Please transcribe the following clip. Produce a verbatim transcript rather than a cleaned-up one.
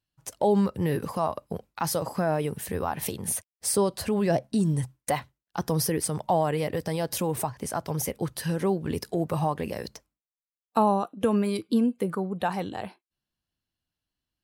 om nu sjö, alltså sjöjungfruar finns, så tror jag inte att de ser ut som Ariel, utan jag tror faktiskt att de ser otroligt obehagliga ut. Ja, de är ju inte goda heller.